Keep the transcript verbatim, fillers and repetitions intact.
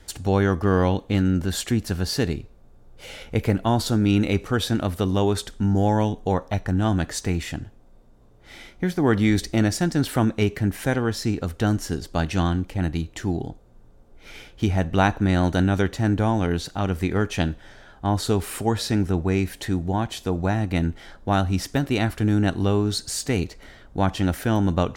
boy or girl in the streets of a city. It can also mean a person of the lowest moral or economic station. Here's the word used in a sentence from A Confederacy of Dunces by John Kennedy Toole. He had blackmailed another ten dollars out of the urchin, also forcing the waif to watch the wagon while he spent the afternoon at Lowe's State watching a film about